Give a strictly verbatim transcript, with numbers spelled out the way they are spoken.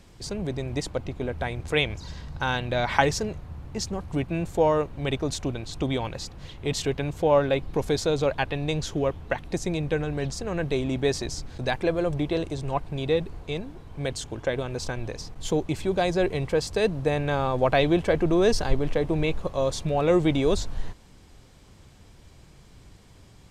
within this particular time frame. And uh, Harrison is not written for medical students, to be honest. It's written for like professors or attendings who are practicing internal medicine on a daily basis. So that level of detail is not needed in med school. Try to understand this. So if you guys are interested, then uh, what I will try to do is I will try to make uh, smaller videos